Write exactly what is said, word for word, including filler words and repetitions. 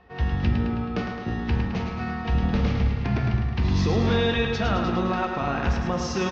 So many times in my life I ask myself